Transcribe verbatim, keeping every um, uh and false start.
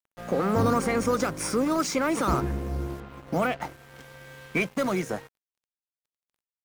本物の戦争じゃ通用しないさ。俺、行ってもいいぜ。